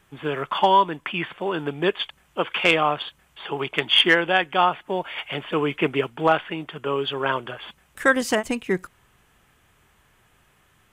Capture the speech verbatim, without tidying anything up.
that are calm and peaceful in the midst of chaos, so we can share that gospel and so we can be a blessing to those around us. Curtis, I think you're